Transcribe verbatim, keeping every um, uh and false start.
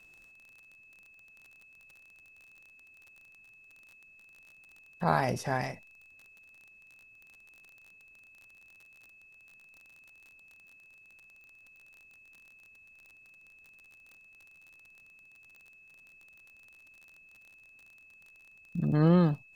ใช่ใช่อืม